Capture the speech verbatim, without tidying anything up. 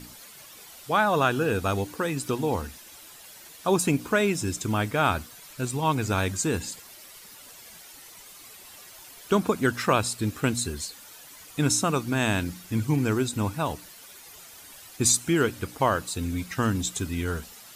While I live, I will praise the Lord. I will sing praises to my God as long as I exist. Don't put your trust in princes, in a son of man in whom there is no help. His spirit departs and returns to the earth.